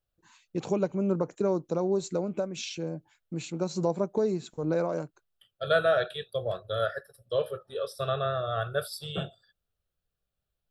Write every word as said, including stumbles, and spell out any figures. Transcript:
يدخل لك منه البكتيريا والتلوث لو انت مش مش مجسس ضوافرك كويس، ولا ايه رايك؟ لا لا اكيد طبعا، ده حته الضوافر دي اصلا انا عن نفسي